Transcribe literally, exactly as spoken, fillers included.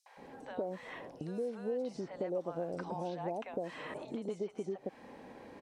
Levée du célèbre Grand Jacques, il est décédé